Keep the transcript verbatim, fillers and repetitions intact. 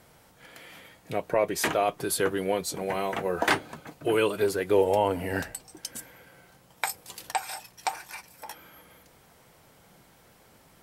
And I'll probably stop this every once in a while or oil it as I go along here.